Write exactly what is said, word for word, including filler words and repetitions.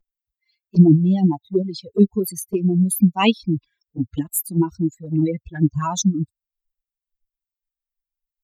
Immer mehr natürliche Ökosysteme müssen weichen, um Platz zu machen für neue Plantagen und